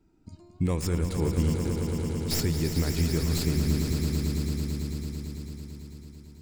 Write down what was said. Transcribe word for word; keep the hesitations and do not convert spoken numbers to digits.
ناظر توحید سید مجید حسینی.